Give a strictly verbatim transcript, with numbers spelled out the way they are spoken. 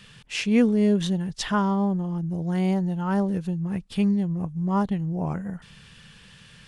She lives in a town on the land, and I live in my kingdom of mud and water.